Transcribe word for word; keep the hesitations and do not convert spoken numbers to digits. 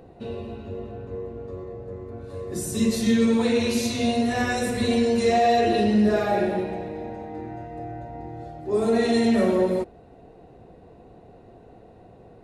The situation has been getting dire. Wouldn't know.